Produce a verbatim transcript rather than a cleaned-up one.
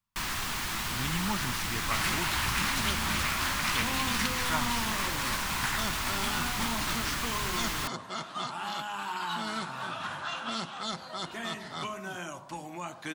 Мы не можем себе позволить Quel bonheur pour moi que